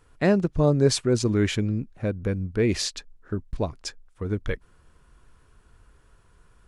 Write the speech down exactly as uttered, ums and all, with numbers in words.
and upon this resolution had been based her plot for the picture.